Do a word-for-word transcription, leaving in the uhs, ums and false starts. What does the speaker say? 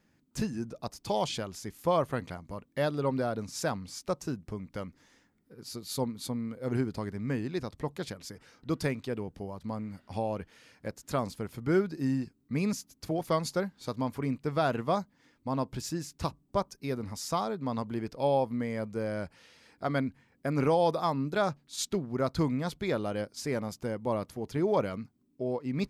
tid att ta Chelsea för Frank Lampard, eller om det är den sämsta tidpunkten som, som överhuvudtaget är möjligt att plocka Chelsea. Då tänker jag då på att man har ett transferförbud i minst två fönster, så att man får inte värva. Man har precis tappat Eden Hazard, man har blivit av med eh, ja, men, en rad andra stora, tunga spelare senaste bara två, tre åren. Och i mitt